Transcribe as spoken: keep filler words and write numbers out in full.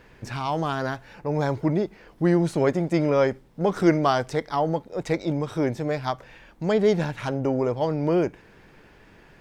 เช้ามานะโรงแรมคุณนี่วิวสวยจริงๆเลยเมื่อคืนมาเช็คเอาท์เช็คอินเมื่อคืนใช่ไหมครับไม่ได้ทันดูเลยเพราะมันมืด